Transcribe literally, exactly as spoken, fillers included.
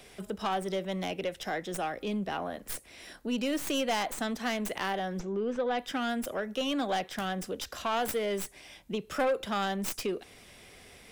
the positive and negative charges are in balance. We do see that sometimes atoms lose electrons or gain electrons, which causes the protons to